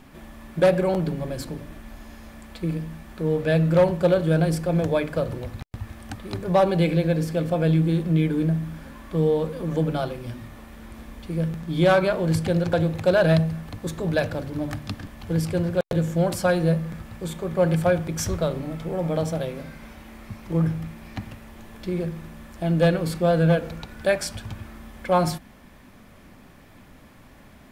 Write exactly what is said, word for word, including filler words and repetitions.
Background दूंगा मैं इसको, ठीक है। तो बैकग्राउंड कलर जो है ना इसका मैं वाइट कर दूंगा, ठीक है। तो बाद में देख लेंगे इसके अल्फ़ा वैल्यू की नीड हुई ना तो वो बना लेंगे हम, ठीक है। ये आ गया, और इसके अंदर का जो कलर है उसको ब्लैक कर दूंगा मैं, और इसके अंदर का जो फ़ॉन्ट साइज़ है उसको पच्चीस पिक्सल कर दूंगा, थोड़ा बड़ा सा रहेगा, गुड, ठीक है। एंड देन उसके बाद है टेक्स्ट ट्रांस